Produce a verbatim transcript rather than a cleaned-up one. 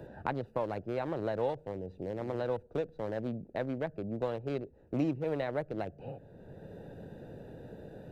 I just felt like, yeah, I'm gonna let off on this, man. I'm gonna let off clips on every every record. You're gonna hear, leave hearing that record like, damn.